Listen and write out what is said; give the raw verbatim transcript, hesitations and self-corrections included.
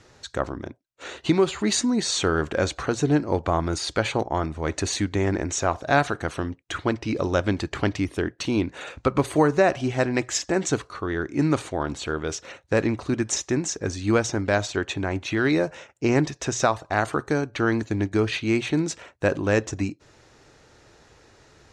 government. He most recently served as President Obama's special envoy to Sudan and South Africa from twenty eleven to twenty thirteen, but before that he had an extensive career in the Foreign Service that included stints as U S ambassador to Nigeria and to South Africa during the negotiations that led to the